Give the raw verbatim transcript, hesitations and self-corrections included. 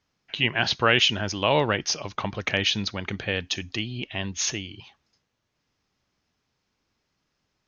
Vacuum aspiration has lower rates of complications when compared to D and C.